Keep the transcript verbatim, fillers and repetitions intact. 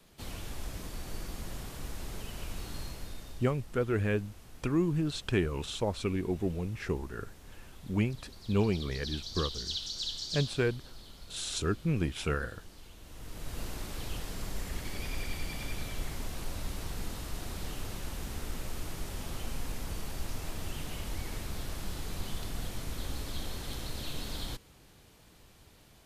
Young Featherhead threw his tail saucily over one shoulder, winked knowingly at his brothers, and said, "Certainly, sir."